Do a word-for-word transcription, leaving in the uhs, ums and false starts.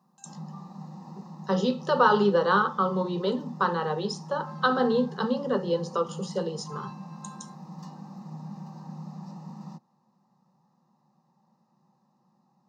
Egipte va liderar el moviment panarabista amanit amb ingredients del socialisme.